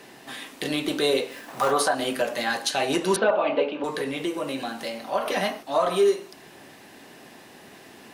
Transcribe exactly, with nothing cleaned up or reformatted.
Trinity पे भरोसा नहीं करते हैं। अच्छा, ये दूसरा पॉइंट है कि वो ट्रिनिटी को नहीं मानते हैं। और क्या है, और ये